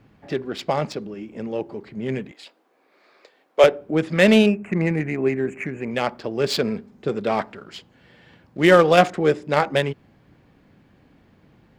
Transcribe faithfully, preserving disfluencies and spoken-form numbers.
acted responsibly in local communities. But with many community leaders choosing not to listen to the doctors, we are left with not many